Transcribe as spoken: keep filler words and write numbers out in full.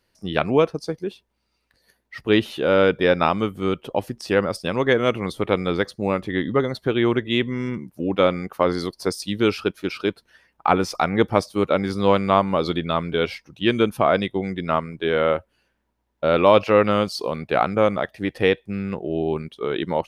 Januar tatsächlich. Sprich, äh, der Name wird offiziell am ersten Januar geändert und es wird dann eine sechsmonatige Übergangsperiode geben, wo dann quasi sukzessive, Schritt für Schritt alles angepasst wird an diesen neuen Namen, also die Namen der Studierendenvereinigungen, die Namen der äh, Law Journals und der anderen Aktivitäten und äh, eben auch